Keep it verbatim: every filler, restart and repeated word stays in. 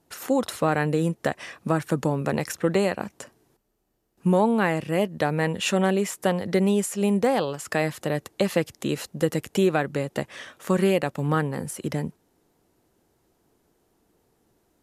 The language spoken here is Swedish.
fortfarande inte varför bomben exploderat. Många är rädda, men journalisten Denise Lindell ska efter ett effektivt detektivarbete få reda på mannens identitet.